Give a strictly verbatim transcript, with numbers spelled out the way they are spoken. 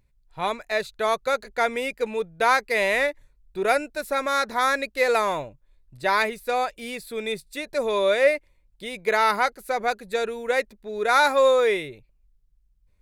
हम स्टॉकक कमीक मुद्दाकेँ तुरन्त समाधान केलहुँ जाहिसँ ई सुनिश्चित होय कि ग्राहकसभक जरूरति पूरा होय।